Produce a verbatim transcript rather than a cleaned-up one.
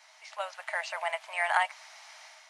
Slows the cursor when it's near an icon.